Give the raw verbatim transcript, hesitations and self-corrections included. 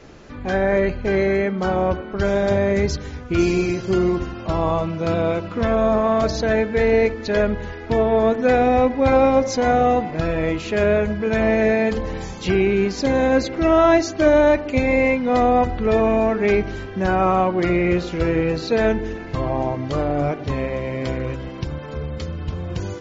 a hymn of praise. He who on the cross a victim for the world's salvation bled, Jesus Christ the King of glory, now is risen from the dead.